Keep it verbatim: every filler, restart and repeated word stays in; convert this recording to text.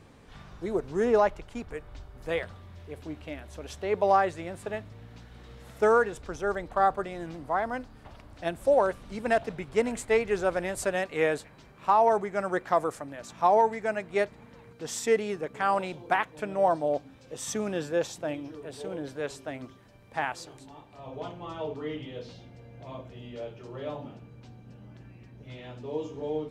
We would really like to keep it there if we can. So to stabilize the incident. Third is preserving property and environment. And fourth, even at the beginning stages of an incident, is how are we going to recover from this? How are we going to get the city, the county back to normal as soon as this thing, as soon as this thing passes? A one mile radius of the uh, derailment, and those roads